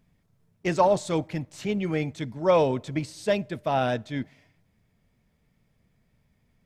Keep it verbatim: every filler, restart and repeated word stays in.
is also continuing to grow, to be sanctified, to